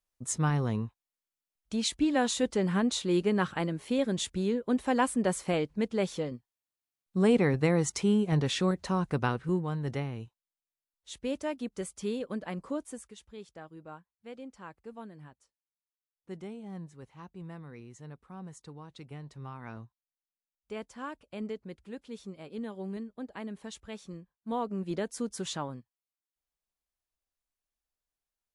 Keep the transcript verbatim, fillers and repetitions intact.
Smiling. Die Spieler schütteln Handschläge nach einem fairen Spiel und verlassen das Feld mit Lächeln. Later there is tea and a short talk about who won the day. Später gibt es Tee und ein kurzes Gespräch darüber, wer den Tag gewonnen hat. The day ends with happy memories and a promise to watch again tomorrow. Der Tag endet mit glücklichen Erinnerungen und einem Versprechen, morgen wieder zuzuschauen.